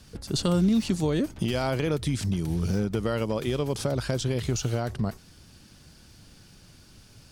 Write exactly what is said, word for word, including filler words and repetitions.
Is er een nieuwtje voor je? Ja, relatief nieuw. Uh, er waren wel eerder wat veiligheidsregio's geraakt, maar